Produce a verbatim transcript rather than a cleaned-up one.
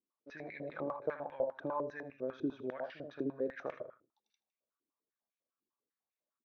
in the outcome of Townsend versus Washington Metro.